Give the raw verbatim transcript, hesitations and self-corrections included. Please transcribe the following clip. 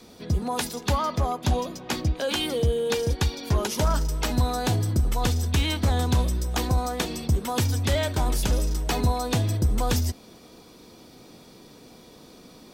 We must pop up, oh, yeah, for sure. I'm on ya, we must give them up. I'm on ya, we must take them slow. I'm on ya, we must.